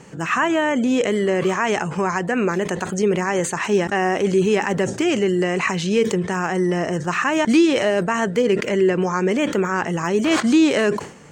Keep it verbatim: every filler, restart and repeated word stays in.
ضحايا للرعاية أو عدم معناتها تقديم رعاية صحية اللي هي أدابتي للحاجيات متاع الضحايا، لبعض ذلك المعاملات مع العائلات،